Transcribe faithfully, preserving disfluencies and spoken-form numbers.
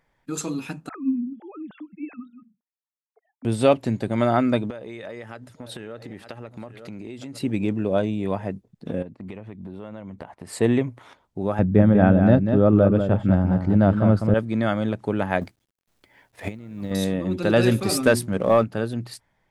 يوصل لحتى. بالظبط. انت كمان عندك بقى ايه، اي حد في مصر دلوقتي بيفتح لك ماركتنج ايجنسي، بيجيب له اي واحد جرافيك ديزاينر من تحت السلم، وواحد بيعمل اعلانات، ويلا يا باشا احنا هات لنا خمس تلاف جنيه وعامل لك كل حاجه. في حين ان بس والله ده انت اللي داير لازم فعلا. تستثمر، اه انت لازم